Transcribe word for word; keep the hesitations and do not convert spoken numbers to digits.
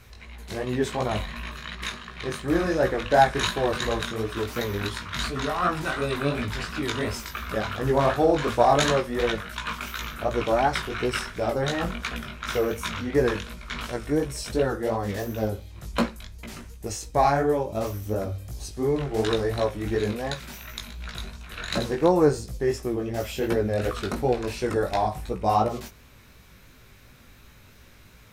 And then you just want to, it's really like a back and forth motion with your fingers. So your arm's not really moving, just to your wrist. Yeah, and you want to hold the bottom of your, of the glass with this, the other hand. So it's, you get a, a good stir going, and the, the spiral of the spoon will really help you get in there. And the goal is basically when you have sugar in there that you're pulling the sugar off the bottom